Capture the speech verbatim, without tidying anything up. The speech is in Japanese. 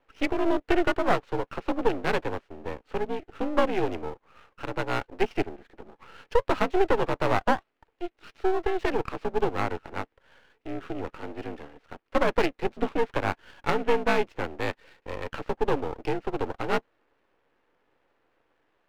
日頃乗ってる方はその加速度に慣れてますんで、それに踏ん張るようにも体ができてるんですけども、ちょっと初めての方は、あ、普通の電車よりも加速度があるかなというふうには感じるんじゃないですか。ただやっぱり鉄道ですから安全第一なんで、えー、加速度も減速度も上がって